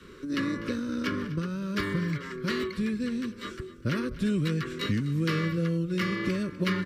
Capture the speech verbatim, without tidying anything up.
My friend, I do it, I do it. You will only get one